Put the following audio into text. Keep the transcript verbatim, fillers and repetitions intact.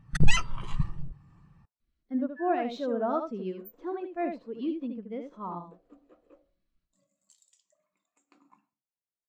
And before I show it all to you, tell me first what you think of this hall.